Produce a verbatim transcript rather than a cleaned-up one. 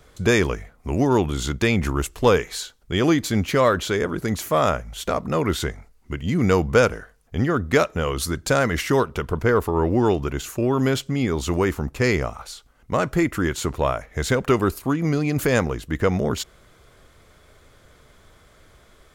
Daily, the world is a dangerous place. The elites in charge say everything's fine, stop noticing. But you know better. And your gut knows that time is short to prepare for a world that is four missed meals away from chaos. My Patriot Supply has helped over three million families become more